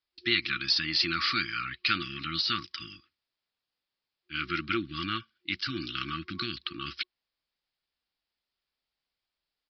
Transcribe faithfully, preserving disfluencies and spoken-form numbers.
speglade sig i sina sjöar, kanaler och salthav. Över broarna, i tunnlarna och på gatorna